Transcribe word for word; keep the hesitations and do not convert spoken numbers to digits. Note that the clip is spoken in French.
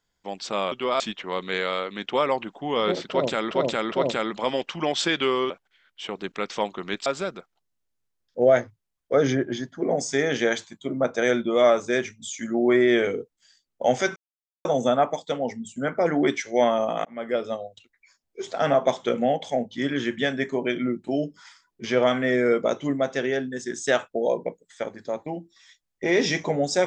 vendre ça de A à si, tu vois. Mais, euh, mais toi, alors, du coup, euh, c'est toi qui as, toi qui as, toi qui as vraiment tout lancé de, sur des plateformes comme Meta Z. Ouais, ouais, j'ai j'ai tout lancé, j'ai acheté tout le matériel de A à Z, je me suis loué. euh, En fait, dans un appartement, je me suis même pas loué, tu vois, un, un magasin ou un truc. Juste un appartement tranquille, j'ai bien décoré le tout. J'ai ramené euh, bah, tout le matériel nécessaire pour, euh, bah, pour faire des tatous. Et j'ai commencé à